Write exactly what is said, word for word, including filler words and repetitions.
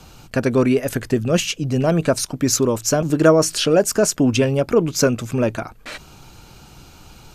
Kategorię efektywność i dynamika w skupie surowca wygrała Strzelecka Spółdzielnia Producentów Mleka.